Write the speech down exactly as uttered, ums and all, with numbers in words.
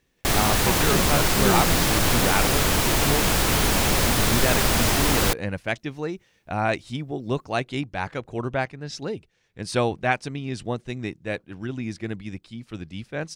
Uh, but there are times where obviously if you rattle him, do that efficiently and effectively, uh, he will look like a backup quarterback in this league. And so that, to me, is one thing that, that really is going to be the key for the defense.